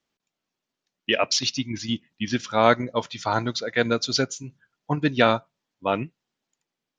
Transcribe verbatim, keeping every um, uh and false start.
Beabsichtigen Sie, diese Fragen auf die Verhandlungsagenda zu setzen, und wenn ja, wann?